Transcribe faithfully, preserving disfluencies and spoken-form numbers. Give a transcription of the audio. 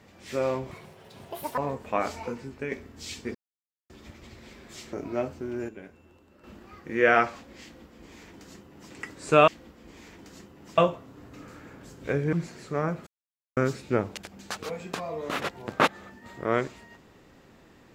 So, all pot doesn't think but nothing in it. Yeah. So, oh, if you subscribe, let us know. Alright.